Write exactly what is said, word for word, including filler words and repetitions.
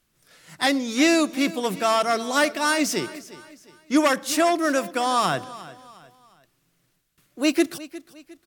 And you, people of God, are like Isaac. You are children of God. We could, we could, we could